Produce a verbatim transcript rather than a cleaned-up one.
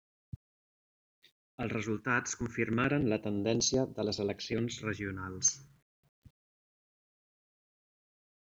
Els resultats confirmaren la tendència de les eleccions regionals.